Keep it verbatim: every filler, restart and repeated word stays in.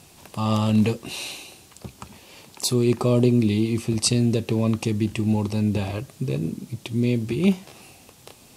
and so accordingly if we'll change that one K B to more than that, then it may be